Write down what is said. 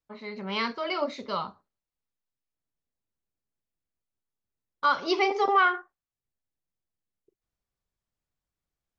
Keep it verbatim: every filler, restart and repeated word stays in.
我是怎么样做六十个？哦，一分钟吗？